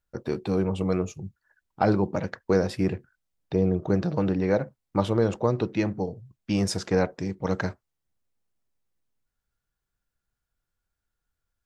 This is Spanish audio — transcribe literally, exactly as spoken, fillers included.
te, te doy más o menos un, algo para que puedas ir teniendo en cuenta dónde llegar. Más o menos, ¿cuánto tiempo piensas quedarte por acá?